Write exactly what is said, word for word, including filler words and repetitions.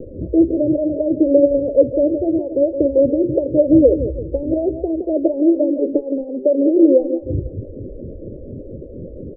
सुरेंद्रनगर जिले में एक जनसभा को संबोधित करते हुए कांग्रेस सांसद राहुल गांधी का नाम तो नहीं लिया,